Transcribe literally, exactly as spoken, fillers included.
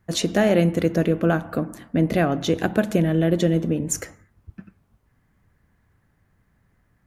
La città era in territorio polacco, mentre oggi appartiene alla regione di Minsk.